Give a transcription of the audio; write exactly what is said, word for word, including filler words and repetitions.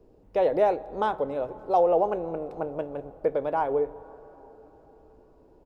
แกอยากได้มากกว่านี้เหรอเราเราว่ามันมันมันมันเป็นไปไม่ได้เว้ย